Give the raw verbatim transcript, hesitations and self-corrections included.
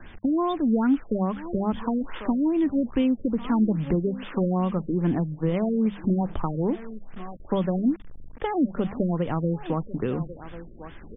All the young frogs thought how fine it would be to become the biggest frog of even a very small puddle. For then, they could tell the others what to do.